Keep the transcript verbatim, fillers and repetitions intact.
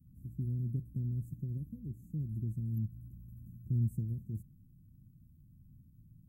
if you want to get them, I suppose. I probably should, because I'm playing so reckless.